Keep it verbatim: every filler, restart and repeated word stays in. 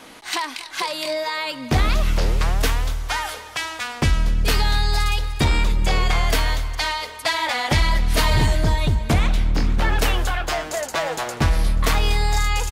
Ha, how you like that? You gonna like that? Da da da da da da da. How you like that? Bada bing, bada boom, boom, boom. How you like